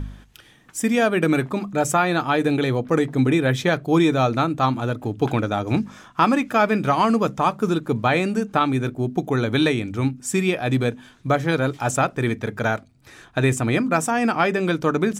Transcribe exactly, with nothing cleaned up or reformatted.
சிரியாவிடமிருக்கும் ரசாயன ஆயுதங்களை ஒப்படைக்கும்படி ரஷ்யா கோரியதால் தான் தாம் அதற்கு ஒப்புக்கொண்டதாகவும் அமெரிக்காவின் ராணுவ தாக்குதலுக்கு பயந்து தாம் இதற்கு ஒப்புக்கொள்ளவில்லை என்றும் சிரிய அதிபர் பஷர் அல் அசாத் தெரிவித்திருக்கிறார். அதே சமயம் ரசாயன ஆயுதங்கள் தொடர்பில்